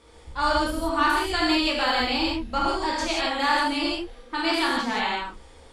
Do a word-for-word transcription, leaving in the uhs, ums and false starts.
और उसको हासिल करने के बारे में बहुत अच्छे अंदाज में हमें समझाया।